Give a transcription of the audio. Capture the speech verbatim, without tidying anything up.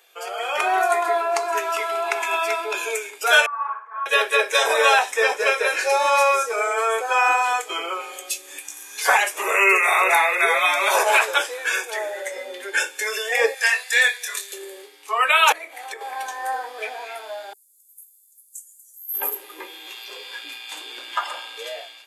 Or not.